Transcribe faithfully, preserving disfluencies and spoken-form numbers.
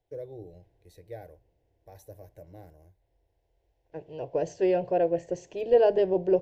Ragù, che sia chiaro, pasta fatta a mano, eh. Eh, No, questo io ancora questa skill la devo bloccare.